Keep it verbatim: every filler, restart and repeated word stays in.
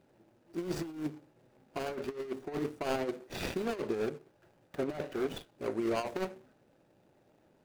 easy R J forty-five shielded connectors that we offer.